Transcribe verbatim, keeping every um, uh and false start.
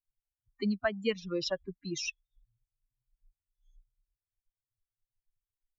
Ты не поддерживаешь, а тупишь.